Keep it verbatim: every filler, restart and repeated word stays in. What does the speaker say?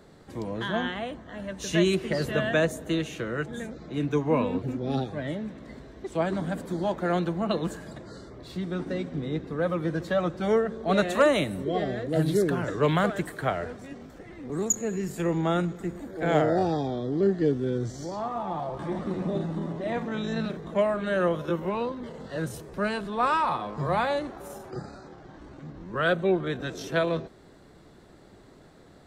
I, I have the she best has the best t-shirt in the world. Wow. Right? So I don't have to walk around the world. She will take me to Rebel with the Cello tour on yes. a train. Wow. Yes. And this car, romantic car. Look at this romantic car. Wow, look at this. Wow, we can go to every little corner of the world and spread love, right? Rebel with the Cello.